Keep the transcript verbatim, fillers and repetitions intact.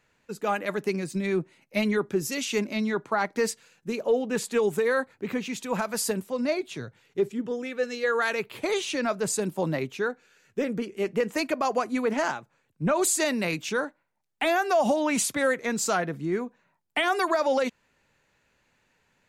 is gone, everything is new, and your position and your practice, the old is still there because you still have a sinful nature. If you believe in the eradication of the sinful nature, then, be, then think about what you would have. No sin nature, and the Holy Spirit inside of you, and the revelation